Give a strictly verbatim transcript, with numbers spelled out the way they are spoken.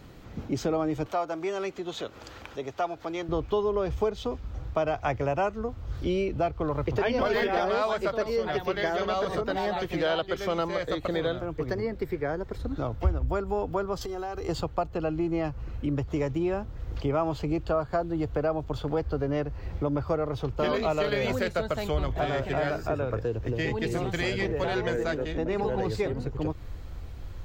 Y se lo he manifestado también a la institución, de que estamos poniendo todos los esfuerzos para aclararlo y dar con los responsables. ¿Están identificadas las personas en general? ¿Están identificadas las personas? No, bueno, vuelvo, vuelvo a señalar, eso es parte de las líneas investigativas que vamos a seguir trabajando y esperamos, por supuesto, tener los mejores resultados. ¿Qué le, a la ¿qué le dice a estas personas, ustedes en general? Que, que se entreguen por el mensaje. Tenemos, como siempre, como